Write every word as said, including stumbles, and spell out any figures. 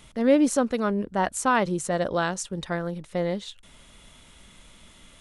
There may be something on that side, he said at last, when Tarling had finished.